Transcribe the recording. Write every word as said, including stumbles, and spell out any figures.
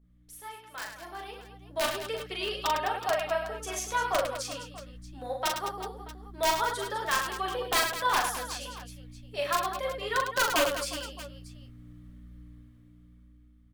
Side ମାଧ୍ୟମରେ ବହିଟି pre order କରିବାକୁ ଚେଷ୍ଟା କରୁଛି। ମୋ ପାଖକୁ ମହଜୁଦ ନାହିଁ ବୋଲି ବାର୍ତ୍ତା ଆସୁଛି। ଏହା ମୋତେ ବିରକ୍ତ କରୁଛି।